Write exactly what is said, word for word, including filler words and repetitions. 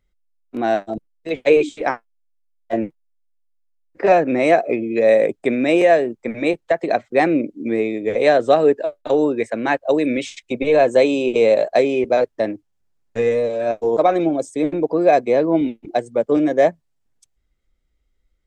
ما فيش اي شيء أحسن. ان هي الكميه الكميه بتاعت الافلام اللي هي ظهرت او اللي سمعت قوي مش كبيره زي اي بلد تاني. وطبعا الممثلين بكل اجيالهم اثبتوا لنا ده.